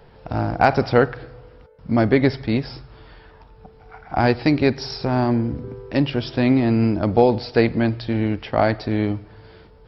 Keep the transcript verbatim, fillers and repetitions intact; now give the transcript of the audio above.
Uh, Ataturk, my biggest piece. I think it's um, interesting and a bold statement to try to